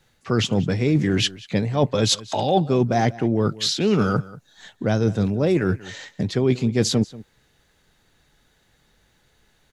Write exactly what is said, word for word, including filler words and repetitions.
personal behaviors can help us all go back to work sooner rather than later until we can get some